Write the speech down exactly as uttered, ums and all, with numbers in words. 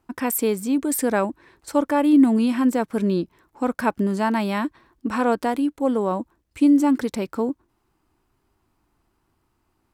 माखासे जि बोसोराव सरकारि नङि हानजाफोरनि हरखाब नुजानाया भारतारि पल'आव फिन जांख्रिथायखौ